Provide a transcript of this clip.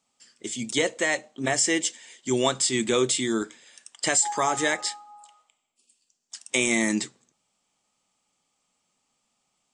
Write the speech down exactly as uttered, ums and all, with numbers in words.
If you get that message, you'll want to go to your test project and